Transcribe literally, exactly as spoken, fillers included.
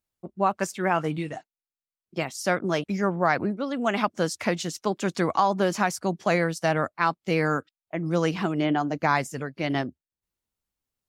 Walk us through how they do that. Yes, certainly. You're right. We really want to help those coaches filter through all those high school players that are out there and really hone in on the guys that are going to